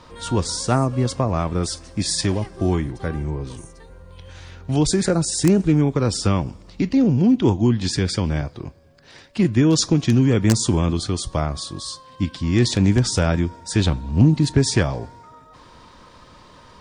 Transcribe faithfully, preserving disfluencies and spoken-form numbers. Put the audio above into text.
suas sábias palavras e seu apoio carinhoso. Você será sempre em meu coração e tenho muito orgulho de ser seu neto. Que Deus continue abençoando os seus passos e que este aniversário seja muito especial.